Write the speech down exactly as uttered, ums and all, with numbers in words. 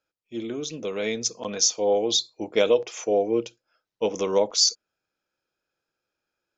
He loosened the reins on his horse, who galloped forward over the rocks.